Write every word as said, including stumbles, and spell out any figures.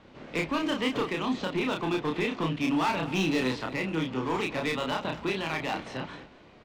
E quando ha detto che non sapeva come poter continuare a vivere sapendo il dolore che aveva dato a quella ragazza,